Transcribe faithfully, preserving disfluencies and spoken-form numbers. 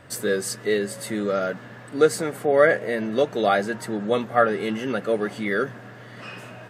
this is to uh, listen for it and localize it to one part of the engine, like over here.